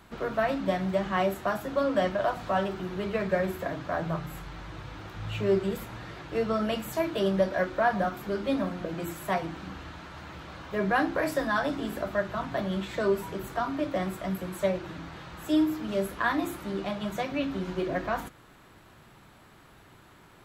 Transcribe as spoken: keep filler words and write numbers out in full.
provide them the highest possible level of quality with regards to our products. Through this, we will make certain that our products will be known by the society. The brand personalities of our company shows its competence and sincerity, since we use honesty and integrity with our customers.